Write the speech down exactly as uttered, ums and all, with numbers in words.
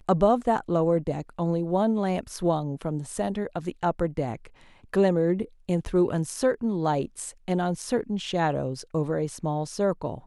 Above that lower deck, only one lamp swung from the center of the upper deck, glimmered in through uncertain lights and uncertain shadows over a small circle.